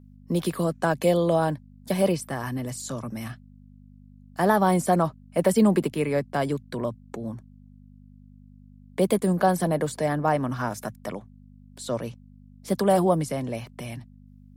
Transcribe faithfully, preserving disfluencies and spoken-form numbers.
Nikki kohottaa kelloaan ja heristää hänelle sormea. Älä vain sano, että sinun piti kirjoittaa juttu loppuun. Petetyn kansanedustajan vaimon haastattelu. Sori, se tulee huomiseen lehteen.